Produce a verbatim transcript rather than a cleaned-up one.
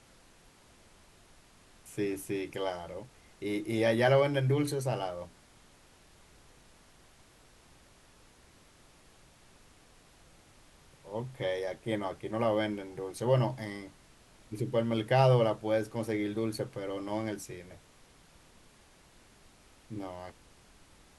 Sí, sí, claro. Y, y allá lo venden dulce o salado. Ok, aquí no, aquí no la venden dulce. Bueno, en el supermercado la puedes conseguir dulce, pero no en el cine. No,